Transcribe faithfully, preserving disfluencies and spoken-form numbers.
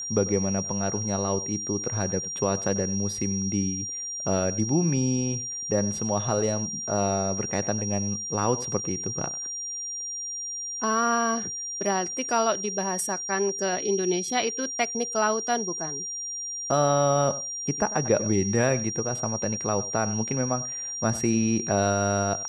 bagaimana pengaruhnya laut itu terhadap cuaca dan musim di uh, di bumi dan semua hal yang uh, berkaitan dengan laut seperti itu, Kak. Ah, berarti kalau dibahasakan ke Indonesia itu teknik kelautan, bukan? Uh, kita agak beda gitu Kak sama teknik kelautan. Mungkin memang masih uh,